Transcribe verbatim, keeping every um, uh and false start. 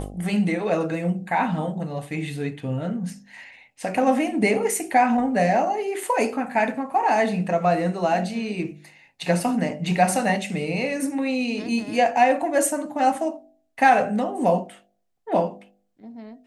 vendeu, ela ganhou um carrão quando ela fez dezoito anos. Só que ela vendeu esse carrão dela e foi com a cara e com a coragem, trabalhando lá Uhum. de, de garçonete, de garçonete mesmo. E, e, e Uhum. aí eu conversando com ela, falou, cara, não volto, não volto. Uhum.